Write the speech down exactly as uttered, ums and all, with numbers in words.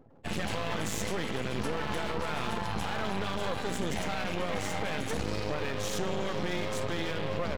Kept on streaking and word got around. I don't know if this was time well spent, but it sure beats being president.